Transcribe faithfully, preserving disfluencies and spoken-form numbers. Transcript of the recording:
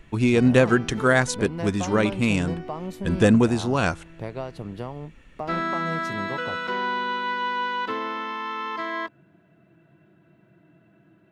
He endeavored to grasp it with his right hand, and then with his left.